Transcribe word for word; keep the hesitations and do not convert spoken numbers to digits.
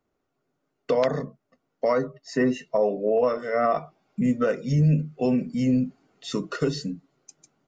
Dort beugt sich Aurora über ihn, um ihn zu küssen.